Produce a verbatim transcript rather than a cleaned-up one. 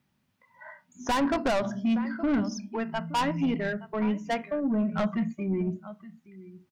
Sanko-Belsky cruised with a five-hitter for his second win of the series.